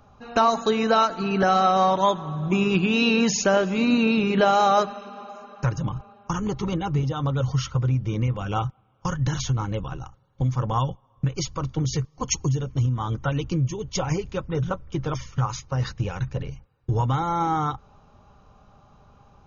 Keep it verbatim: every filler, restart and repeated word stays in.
तख़िज़ इला रब्बिही सबीला। तर्जुमा, और हमने तुम्हें न भेजा मगर खुशखबरी देने वाला और डर सुनाने वाला। तुम फरमाओ, मैं इस पर तुमसे कुछ उजरत नहीं मांगता, लेकिन जो चाहे कि अपने रब की तरफ रास्ता इख्तियार करे। वमा